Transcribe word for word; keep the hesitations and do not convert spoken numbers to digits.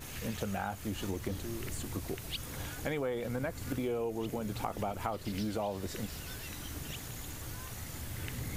into math, you should look into. It's super cool. Anyway, in the next video, we're going to talk about how to use all of this information.